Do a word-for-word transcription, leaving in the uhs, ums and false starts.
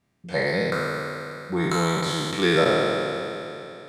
We're going to play